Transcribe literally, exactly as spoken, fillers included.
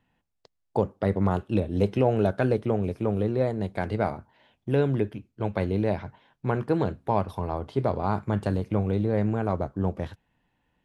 กดไปประมาณเหลือเล็กลงแล้วก็เล็กลงเล็กลงเรื่อยๆในการที่แบบว่าเริ่มลึกลงไปเรื่อยๆครับมันก็เหมือนปอดของเราที่แบบว่ามันจะเล็กลงเรื่อยๆเมื่อเราแบบลงไป